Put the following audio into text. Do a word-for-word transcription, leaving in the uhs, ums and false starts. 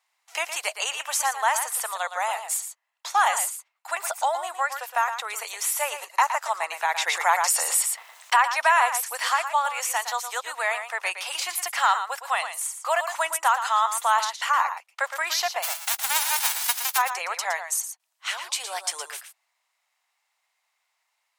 fifty to eighty percent less than similar brands. Plus, Quince only works with factories that use safe and ethical manufacturing practices. Pack your bags with high-quality essentials you'll be wearing for vacations to come with Quince. Go to quince.com slash pack for free shipping. Five-day returns. How would you like to look